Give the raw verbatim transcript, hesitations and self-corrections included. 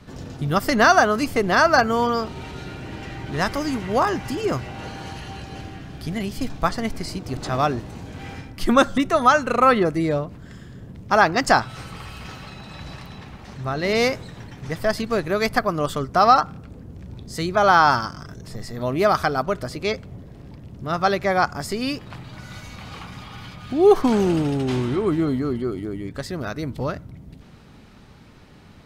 Y no hace nada, no dice nada, no, no... Le da todo igual, tío. ¿Qué narices pasa en este sitio, chaval? Qué maldito mal rollo, tío. ¡Hala, engancha! Vale. Voy a hacer así porque creo que esta cuando lo soltaba se iba a la... Se, se volvía a bajar la puerta, así que más vale que haga así. Uh, uy, uy, uy, uy, uy, uy. Casi no me da tiempo, eh.